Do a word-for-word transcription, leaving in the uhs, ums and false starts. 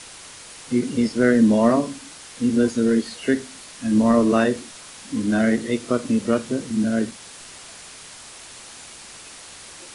He, he's very moral. He lives a very strict and moral life. He married Ekpatni Vrata. He married